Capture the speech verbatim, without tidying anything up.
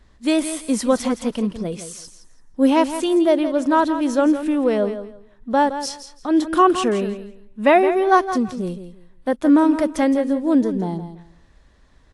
This is what had taken place. We have seen that it was not of his own free will, but, on the contrary, very reluctantly, that the monk attended the wounded man.